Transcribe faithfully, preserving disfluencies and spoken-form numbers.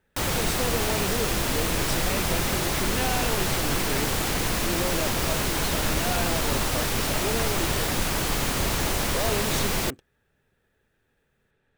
That's not what I want to do. It's an egg, I think, no, I don't want to see the tree. You know that parking sign, no, I don't want a parking sign. What do I want to do? Well, let me see if you can